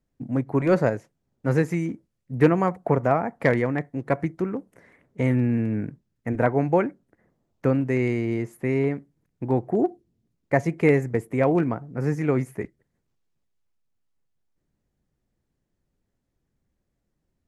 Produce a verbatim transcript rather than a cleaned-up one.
muy curiosas. No sé si yo no me acordaba que había una- un capítulo en, en Dragon Ball donde este Goku casi que desvestía a Bulma. No sé si lo viste.